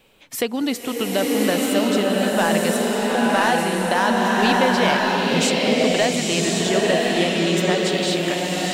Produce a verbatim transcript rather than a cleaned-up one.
Segundo estudo da Fundação Getúlio Vargas, com base em dados do I B G E, Instituto Brasileiro de Geografia e Estatística,